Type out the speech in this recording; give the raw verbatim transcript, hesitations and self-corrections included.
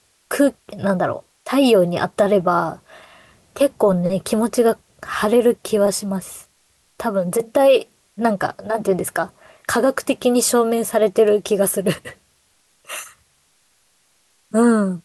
空、なんだろう、太陽に当たれば、結構ね、気持ちが晴れる気はします。多分絶対、なんか、なんていうんですか。科学的に証明されてる気がする。うん。